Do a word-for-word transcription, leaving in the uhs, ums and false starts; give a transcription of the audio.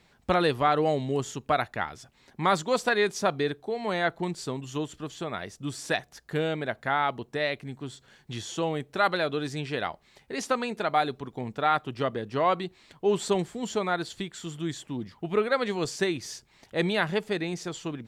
para levar o almoço para casa. Mas gostaria de saber como é a condição dos outros profissionais, do set, câmera, cabo, técnicos de som e trabalhadores em geral. Eles também trabalham por contrato, job a job, ou são funcionários fixos do estúdio? O programa de vocês é minha referência sobre